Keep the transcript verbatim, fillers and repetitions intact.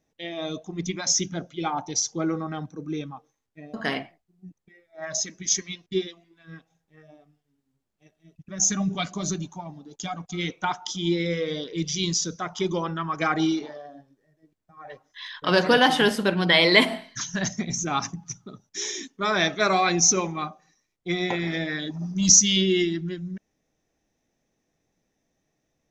eh, come ti vesti per Pilates, quello non è un problema. Eh, ok. È semplicemente un, eh, deve essere un qualcosa di comodo. È chiaro che tacchi e, e jeans, tacchi e gonna magari... Eh, Vabbè, quello lascia le supermodelle. Esatto. Vabbè, però insomma eh, mi si mi-